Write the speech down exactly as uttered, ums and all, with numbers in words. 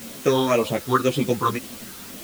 a los acuerdos y compromisos